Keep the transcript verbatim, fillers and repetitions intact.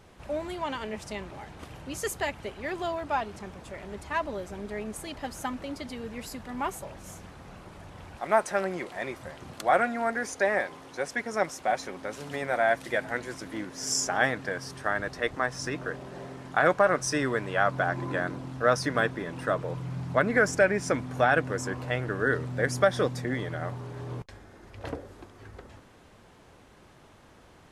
only want to understand more. We suspect that your lower body temperature and metabolism during sleep have something to do with your super muscles. I'm not telling you anything. Why don't you understand? Just because I'm special doesn't mean that I have to get hundreds of you scientists trying to take my secret. I hope I don't see you in the outback again, or else you might be in trouble. Why don't you go study some platypus or kangaroo? They're special too, you know.